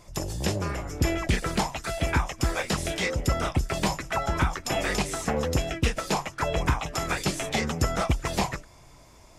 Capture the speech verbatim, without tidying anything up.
Get the funk out my face. Get the funk out my face. Get the funk out my face. Get the funk.